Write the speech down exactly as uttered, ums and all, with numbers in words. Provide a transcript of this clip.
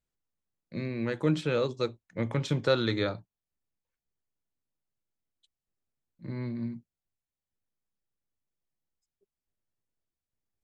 مم، ما يكونش قصدك ما يكونش متلج يعني. مم.